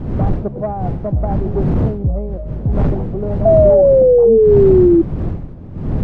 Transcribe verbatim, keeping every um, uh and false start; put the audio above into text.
Not surprised, somebody with clean hands, smacking blood on doors.